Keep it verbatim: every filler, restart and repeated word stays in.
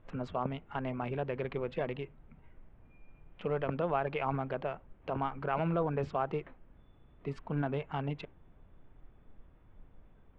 ఉన్న స్వామి అనే మహిళ దగ్గరికి వచ్చి అడిగి చూడటంతో వారికి ఆమె గత తమ గ్రామంలో ఉండే స్వాతి తీసుకున్నదే అని